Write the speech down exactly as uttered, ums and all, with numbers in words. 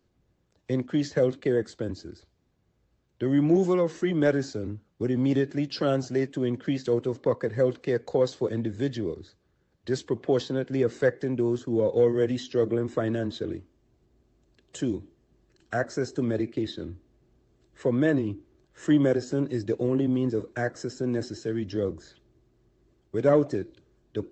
increased healthcare expenses. The removal of free medicine would immediately translate to increased out-of-pocket healthcare costs for individuals, disproportionately affecting those who are already struggling financially. Two, access to medication. For many, free medicine is the only means of accessing necessary drugs. Without it, the